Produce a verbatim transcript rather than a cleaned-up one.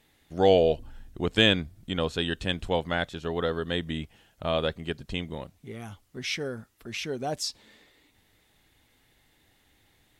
role within, you know, say your ten, twelve matches or whatever it may be uh, that can get the team going. Yeah, for sure, for sure. That's